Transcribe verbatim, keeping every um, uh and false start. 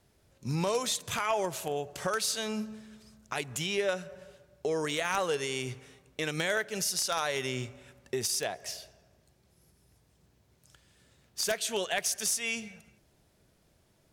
most powerful person, idea, or reality in American society is sex. Sexual ecstasy